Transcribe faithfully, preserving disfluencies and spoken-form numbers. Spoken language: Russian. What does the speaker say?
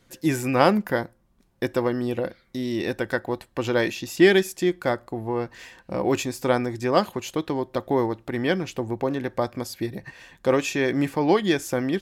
изнанка этого мира, и это как вот в «Пожирающей серости», как в э, «Очень странных делах», вот что-то вот такое вот примерно, чтобы вы поняли по атмосфере. Короче, мифология, сам мир